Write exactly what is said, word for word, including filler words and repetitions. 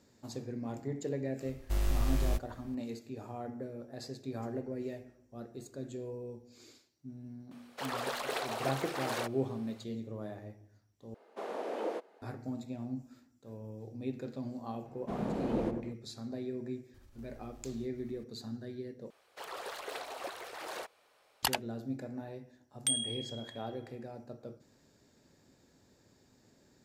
वहाँ से फिर मार्केट चले गए थे, वहाँ जाकर हमने इसकी hard S S D hard लगवाई है और इसका जो ग्राफिक कार्ड है वो हमने चेंज करवाया है। तो घर पहुँच गया हूँ, तो उम्मीद करता हूँ आपको आज की ये वीडियो पसंद आई होगी। अगर आपको ये वीडियो पसंद आई है तो शेयर लाजमी करना है। अपना ढेर सारा ख्याल रखेगा। तब तक